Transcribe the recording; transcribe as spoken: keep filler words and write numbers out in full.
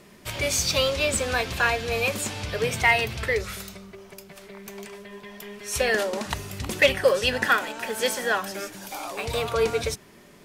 If this changes in like five minutes, at least I had proof. So, it's pretty cool. Leave a comment, because this is awesome. I can't believe it just